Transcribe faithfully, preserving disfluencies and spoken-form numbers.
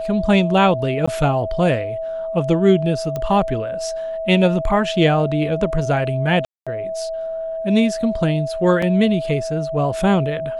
complained loudly of foul play, of the rudeness of the populace, and of the partiality of the presiding magistrates, and these complaints were in many cases well founded.